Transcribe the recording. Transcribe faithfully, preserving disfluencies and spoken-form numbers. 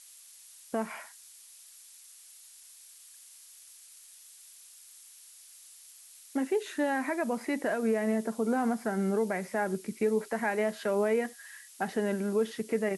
صح. ما فيش حاجة بسيطة أوي يعني هتاخد لها مثلًا ربع ساعة بالكتير وافتحي عليها الشواية عشان الوش كده